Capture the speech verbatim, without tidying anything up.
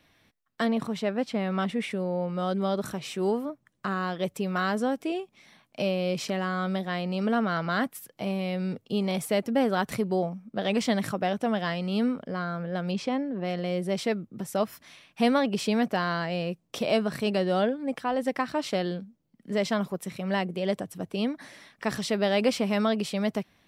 אני חושבת שמשהו שהוא מאוד מאוד חשוב, הרתימה הזאת של המראיינים למאמץ, היא נעשית בעזרת חיבור. ברגע שנחבר את המראיינים למישן, ולזה שבסוף הם מרגישים את הכאב הכי גדול, נקרא לזה ככה, של זה שאנחנו צריכים להגדיל את הצוותים, ככה שברגע שהם מרגישים את